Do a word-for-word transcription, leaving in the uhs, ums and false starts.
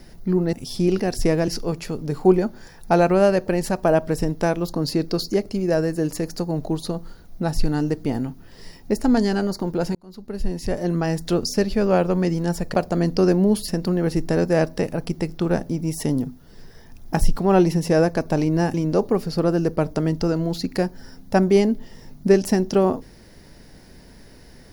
lunes Gil García Gálvez, ocho de julio, a la rueda de prensa para presentar los conciertos y actividades del sexto concurso nacional de piano. Esta mañana nos complace con su presencia el maestro Sergio Eduardo Medina, departamento de M U S, Centro Universitario de Arte, Arquitectura y Diseño, así como la licenciada Catalina Lindo, profesora del Departamento de Música, también del Centro